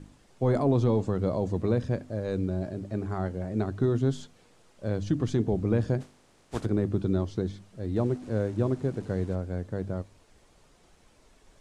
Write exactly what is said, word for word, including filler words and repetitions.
Hoor je alles over, uh, over beleggen en, uh, en, en, haar, uh, en haar cursus. Uh, super simpel beleggen. porterenee punt n l slash Janneke. Daar kan je daar, uh, kan je daar